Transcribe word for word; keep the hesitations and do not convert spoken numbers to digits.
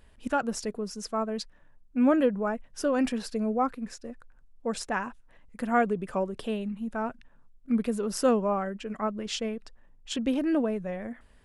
He thought the stick was his father's, and wondered why so interesting a walking stick, or staff, it could hardly be called a cane, he thought, because it was so large and oddly shaped, should be hidden away there.